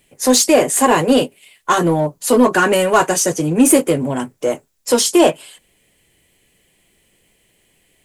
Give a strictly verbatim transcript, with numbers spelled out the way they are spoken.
そして、さらに、あの、その画面を私たちに見せてもらって、そして、